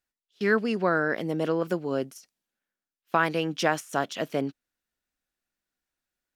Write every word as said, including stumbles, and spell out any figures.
Here we were in the middle of the woods, finding just such a thin